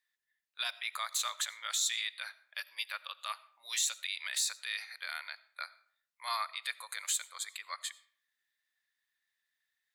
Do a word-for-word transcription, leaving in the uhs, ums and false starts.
läpi katsauksen myös siitä, että mitä tota muissa tiimeissä tehdään. Että mä oon itse kokenut sen tosi kivaksi.